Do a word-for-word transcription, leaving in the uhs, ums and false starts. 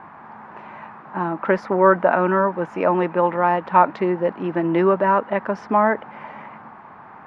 Uh, Chris Ward, the owner, was the only builder I had talked to that even knew about EchoSmart.